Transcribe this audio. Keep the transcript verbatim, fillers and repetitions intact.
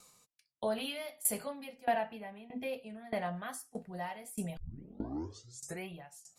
Olive se convirtió rápidamente en una de las más populares y mejores estrellas.